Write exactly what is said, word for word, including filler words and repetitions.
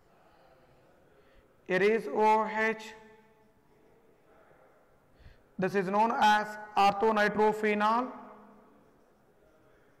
Erase O H. This is known as orthonitrophenol.